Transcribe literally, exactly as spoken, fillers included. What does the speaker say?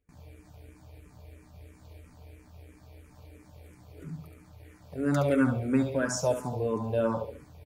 And then I'm going to make myself a little note